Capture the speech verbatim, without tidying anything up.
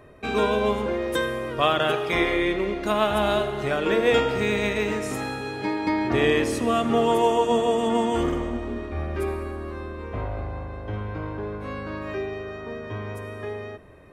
Para que nunca te alejes de su amor.